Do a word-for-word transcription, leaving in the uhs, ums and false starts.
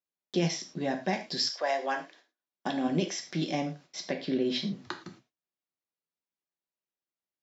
Guess we are back to square one on our next P M speculation.